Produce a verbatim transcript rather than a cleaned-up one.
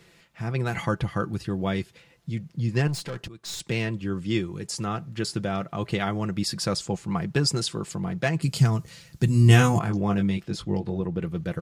having that heart-to-heart with your wife, you you then start to expand your view. It's not just about, okay, I want to be successful for my business or for my bank account, but now I want to make this world a little bit of a better